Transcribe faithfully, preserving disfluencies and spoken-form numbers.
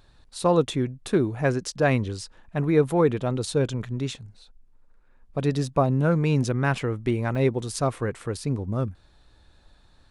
Solitude, too, has its dangers, and we avoid it under certain conditions. But it is by no means a matter of being unable to suffer it for a single moment.